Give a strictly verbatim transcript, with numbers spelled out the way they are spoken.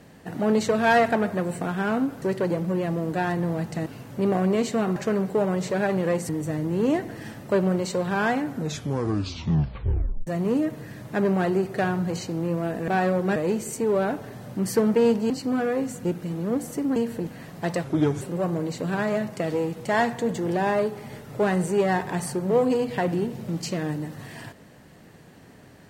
Maonyesho haya kama tunavyofahamu, wetu wa Jamhuri ya Muungano wa Tanzania ni maonyesho ya mtroni mkuu wa maonyesho haya ni Rais Tanzania. Kwa hiyo maonyesho haya Mheshimiwa Rais Tanzania amemwalika Mheshimiwa Rais wa Msumbiji, Mheshimiwa Rais Penyusi Mwifu atakuja kufungua maonyesho haya tarehe tatu Julai kuanzia asubuhi hadi mchana.